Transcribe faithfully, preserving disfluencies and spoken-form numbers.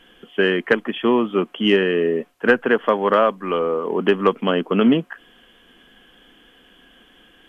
C'est quelque chose qui est très très favorable au développement économique.